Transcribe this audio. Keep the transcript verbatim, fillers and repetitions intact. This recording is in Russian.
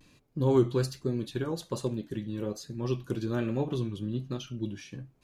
Новый пластиковый материал, способный к регенерации, может кардинальным образом изменить наше будущее.